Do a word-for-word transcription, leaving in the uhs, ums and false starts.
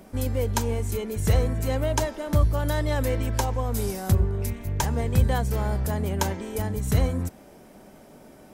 Ni bedies ye ni sente rebeka mokona ni amedi pabo mi au. Na meni daswa kani radia ni sente.